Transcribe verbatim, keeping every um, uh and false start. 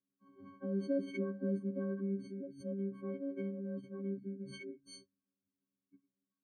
Such struck as the dog into the sunny fighting animals running through the streets.